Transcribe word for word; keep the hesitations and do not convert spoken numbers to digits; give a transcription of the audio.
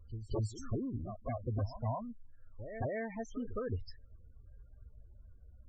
'Tis true, thought the Gascon. Where has he heard it?